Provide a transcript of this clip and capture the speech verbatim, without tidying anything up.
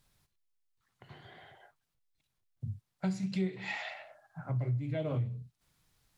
Así que a practicar hoy.